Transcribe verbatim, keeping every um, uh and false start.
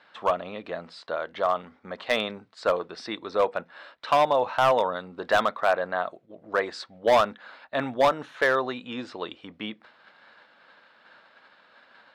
running against uh, John McCain, so the seat was open. Tom O'Halloran, the Democrat in that race, won, and won fairly easily. He beat